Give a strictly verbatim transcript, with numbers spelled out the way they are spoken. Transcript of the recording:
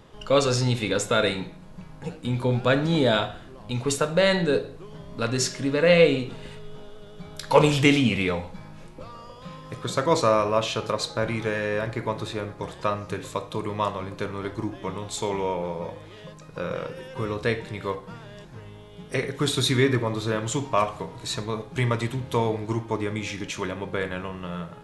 Cosa significa stare in, in compagnia in questa band? La descriverei con il delirio. E questa cosa lascia trasparire anche quanto sia importante il fattore umano all'interno del gruppo, non solo eh, quello tecnico. E questo si vede quando saliamo sul palco, che siamo prima di tutto un gruppo di amici che ci vogliamo bene, non